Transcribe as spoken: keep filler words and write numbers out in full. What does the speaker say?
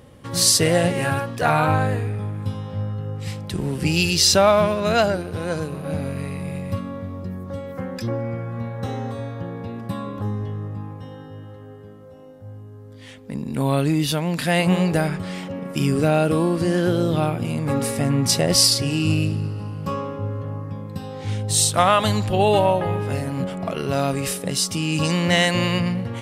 ser jeg dig. Du viser vej. Med nordlys omkring dig hvirvler du videre i min fantasi. Som en bro over vand holder vi fast i hinanden.